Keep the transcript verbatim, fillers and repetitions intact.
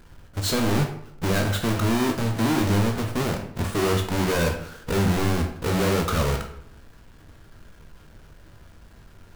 And suddenly, the atmosphere grew and grew again like before. The forest grew red and blue and yellow colored.